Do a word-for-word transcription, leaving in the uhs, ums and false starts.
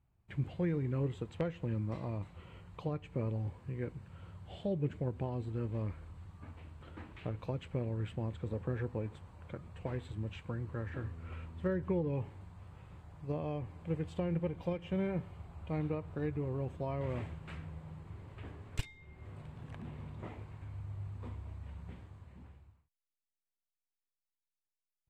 completely notice, especially in the uh, clutch pedal, you get a whole bunch more positive uh, uh, clutch pedal response because the pressure plate's got twice as much spring pressure. It's very cool though. The, uh, but if it's time to put a clutch in it, time to upgrade to a real flywheel.